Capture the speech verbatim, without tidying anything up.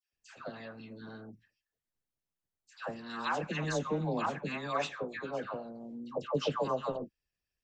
ف فعارف إن هي ظلم وعارف إن هي وحشة وكده، فما باحبش أدخلها خالص.